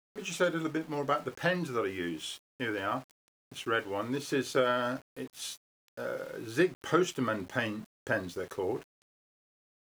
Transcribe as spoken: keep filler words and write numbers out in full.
Let me just say a little bit more about the pens that I use. Here they are. This red one. This is uh, it's uh, Zig Posterman pen, pens they're called.